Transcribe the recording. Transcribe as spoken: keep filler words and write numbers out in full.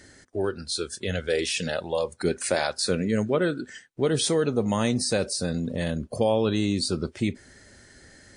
importance of innovation at Love Good Fats. And, you know, what are what are sort of the mindsets and, and qualities of the people